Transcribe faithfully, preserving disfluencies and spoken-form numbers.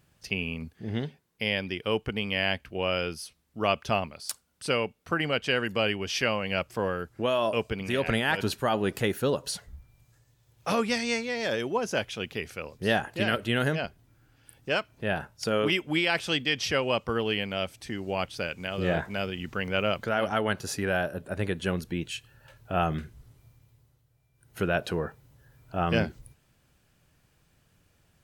mm-hmm. and the opening act was Rob Thomas. So pretty much everybody was showing up for well, opening the act, opening act was probably Kay Phillips. Oh, yeah, yeah, yeah, yeah. It was actually Kay Phillips. Yeah. Do, yeah. You, know, do you know him? Yeah. Yep. Yeah. So we, we actually did show up early enough to watch that now that, yeah. now that you bring that up. Because I, I went to see that, I think, at Jones Beach um, for that tour. Um, yeah.